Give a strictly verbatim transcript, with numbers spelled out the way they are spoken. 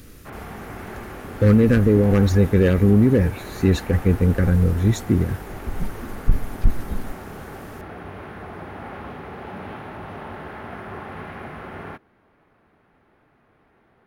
On era Déu abans de crear l'univers, si és que aquest encara no existia?